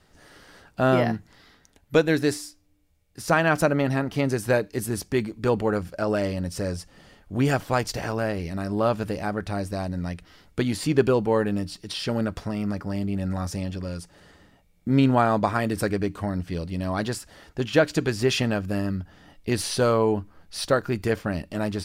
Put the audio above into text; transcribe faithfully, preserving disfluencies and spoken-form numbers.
Um, yeah. But there's this sign outside of Manhattan, Kansas, that is this big billboard of L A, and it says, "We have flights to L A." And I love that they advertise that. And like, but you see the billboard, and it's it's showing a plane like landing in Los Angeles. Meanwhile, behind it's like a big cornfield. You know, I just the juxtaposition of them is so starkly different, and I just